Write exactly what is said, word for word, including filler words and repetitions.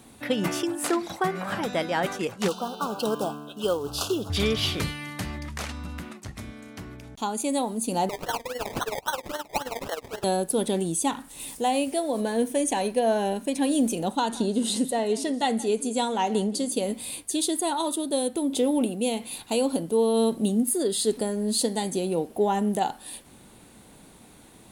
可以轻松欢快地了解有关澳洲的有趣知识。好，现在我们请来的的作者李夏来跟我们分享一个非常应景的话题，就是在圣诞节即将来临之前，其实在澳洲的动植物里面还有很多名字是跟圣诞节有关的。